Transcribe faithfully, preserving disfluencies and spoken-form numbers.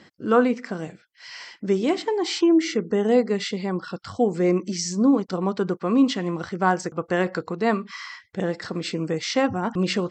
לא להתקרב. ויש אנשים שברגע שהם חתכו והם איזנו את רמות הדופמין, שאני מרחיבה על זה בפרק הקודם, פרק חמישים ושבע, מי שרוצה